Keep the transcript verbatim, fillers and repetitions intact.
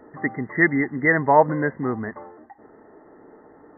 to contribute and get involved in this movement.